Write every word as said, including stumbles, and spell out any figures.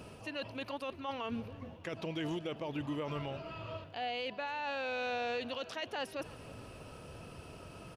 C'est notre mécontentement. Hein. Qu'attendez-vous de la part du gouvernement ? Eh ben, euh, une retraite à soixante